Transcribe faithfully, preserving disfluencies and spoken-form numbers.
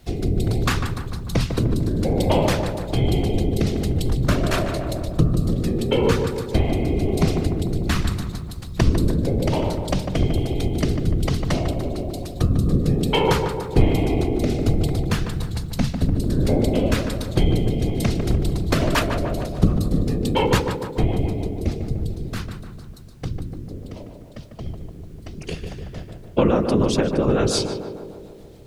Hola a todos y a todas.